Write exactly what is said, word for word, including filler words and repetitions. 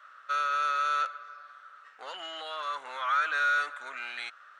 والله على كل